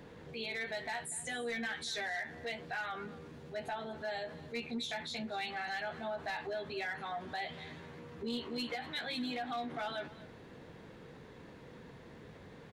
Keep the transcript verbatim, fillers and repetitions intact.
theater, but that's still, we're not sure. With um, with all of the reconstruction going on, I don't know if that will be our home, but we, we definitely need a home for all of